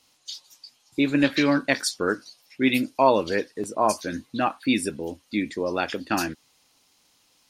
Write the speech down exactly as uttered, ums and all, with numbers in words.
Even if you're an expert, reading all of it is often not feasible due to a lack of time.